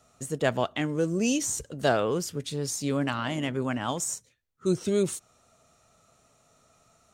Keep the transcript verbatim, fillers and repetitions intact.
is the devil, and release those, which is you and I and everyone else, who through